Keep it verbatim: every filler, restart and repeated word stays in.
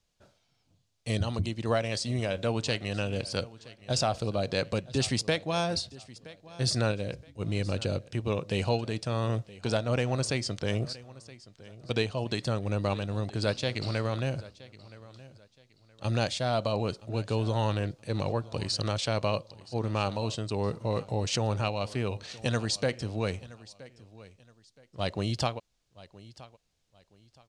and I'm gonna give you the right answer. You ain't gotta double check me and none of that stuff. That's how I feel about that. But disrespect wise, it's none of that with me and my job. People, they hold their tongue because I know they want to say some things, but they hold their tongue whenever I'm in the room because I check it whenever I'm there. I'm not shy about what, what goes on in, in my workplace. I'm not shy about holding my emotions or, or, or showing how I feel in a respectful way. Like when you talk about, like when you talk about, like when you talk